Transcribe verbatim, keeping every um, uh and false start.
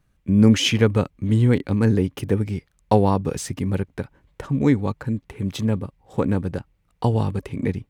ꯅꯨꯡꯁꯤꯔꯕ ꯃꯤꯑꯣꯏ ꯑꯃ ꯂꯩꯈꯤꯗꯕꯒꯤ ꯑꯋꯥꯕ ꯑꯁꯤꯒꯤ ꯃꯔꯛꯇ ꯊꯝꯃꯣꯏ-ꯋꯥꯈꯟ ꯊꯦꯝꯖꯤꯟꯅꯕ ꯍꯣꯠꯅꯕꯗ ꯑꯋꯥꯕ ꯊꯦꯡꯅꯔꯤ꯫